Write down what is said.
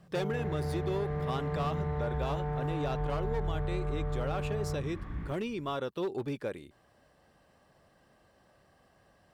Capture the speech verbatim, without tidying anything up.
તેમણે મસ્જિદો, ખાનકાહ, દરગાહ અને યાત્રાળુઓ માટે એક જળાશય સહિત ઘણી ઇમારતો ઊભી કરી.